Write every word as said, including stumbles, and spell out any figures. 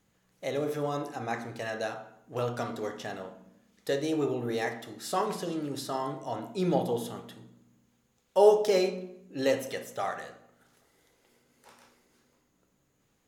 Hello everyone, I'm Max from Canada. Welcome to our channel. Today we will react to Song's new song on Immortal Song two. Okay, let's get started.